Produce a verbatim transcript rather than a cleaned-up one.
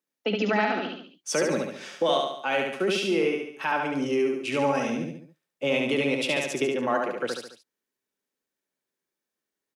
Thank you for having me. Certainly. Well, I appreciate having you join and getting a chance to get your market perspective.